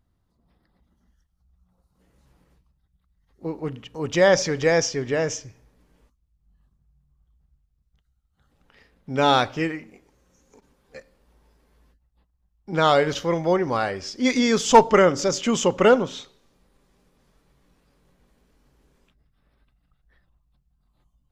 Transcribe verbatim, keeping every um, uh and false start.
O, o, o Jesse, o Jesse, o Jesse. Não, aquele. Não, eles foram bons demais. E, e os Sopranos? Você assistiu os Sopranos?